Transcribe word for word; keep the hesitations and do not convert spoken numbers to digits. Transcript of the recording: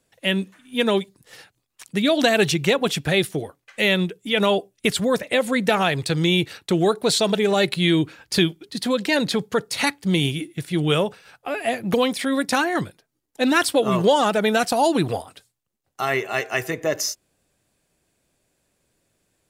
And, you know, the old adage, you get what you pay for. And, you know, it's worth every dime to me to work with somebody like you to, to again, to protect me, if you will, uh, going through retirement. And that's what oh. we want. I mean, that's all we want. I, I, I think that's